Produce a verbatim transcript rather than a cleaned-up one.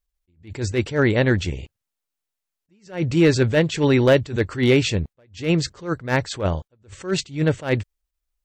because they carry energy. These ideas eventually led to the creation, by James Clerk Maxwell, of the first unified